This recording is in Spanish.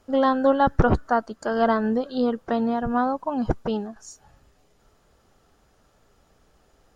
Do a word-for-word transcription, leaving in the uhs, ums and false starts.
Glándula prostática grande y el pene armado con espinas.